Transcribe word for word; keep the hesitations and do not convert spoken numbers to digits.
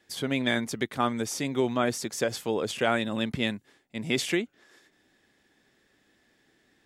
swimming then to become the single most successful Australian Olympian in history.